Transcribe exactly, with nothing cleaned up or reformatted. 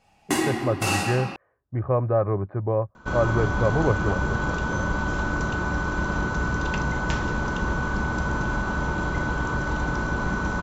قسمت دیگه میخوام در رابطه با آلبرت کامو با شما صحبت کنم.